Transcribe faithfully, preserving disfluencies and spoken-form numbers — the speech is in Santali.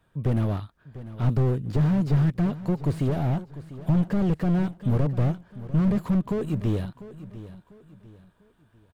ᱵᱮᱱᱟᱣᱟ᱾ ᱟᱫᱚ ᱡᱟᱦᱟᱸᱭ ᱡᱟᱦᱟᱸᱴᱟᱜ ᱠᱚ ᱠᱩᱥᱤᱭᱟᱜᱼᱟ ᱚᱱᱠᱟ ᱞᱮᱠᱟᱱᱟᱜ ᱢᱩᱨᱟᱵᱵᱟ ᱱᱚᱰᱮ ᱠᱷᱚᱱ ᱠᱚ ᱤᱫᱤᱭᱟ᱾